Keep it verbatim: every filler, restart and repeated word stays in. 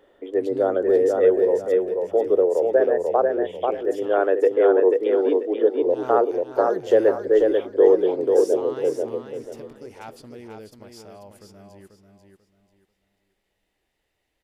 de milioane de euro, fonduri europene, patruzeci de milioane de euro din bugetul local, cele treizeci și două de milioane.